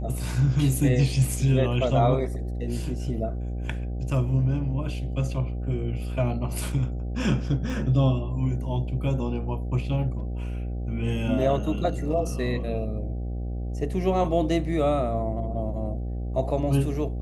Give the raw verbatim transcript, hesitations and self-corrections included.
C'est Mais difficile, mais hein, je pas ah t'avoue. oui, c'est très difficile, hein. Je t'avoue, même moi, je suis pas sûr que je ferai un autre dans, ou en tout cas dans les mois prochains, quoi. Mais Mais en tout cas, tu vois, c'est, heu, heu, c'est toujours un bon début, hein. On on on commence Oui. toujours